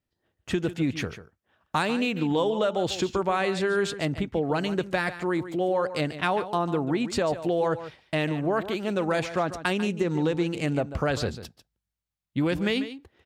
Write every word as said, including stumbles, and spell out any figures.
to the future. I need low-level supervisors and people running the factory floor and out on the retail floor and working in the restaurants. I need them living in the present. You with me?